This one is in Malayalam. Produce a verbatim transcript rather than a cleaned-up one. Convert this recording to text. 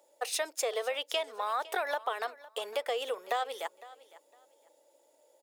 വർഷം ചെലവഴിക്കാൻ മാത്രമുള്ള പണം എന്റെ കയ്യിൽ ഉണ്ടാവില്ല.